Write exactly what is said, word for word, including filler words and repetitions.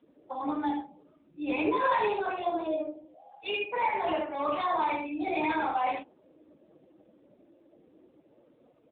തോന്നുന്നത് എന്നാ അറിയുന്നറിയാമേ ഇത്രയും നല്ല പ്രോഗ്രാമായി ഇങ്ങനെയാണോ പറയും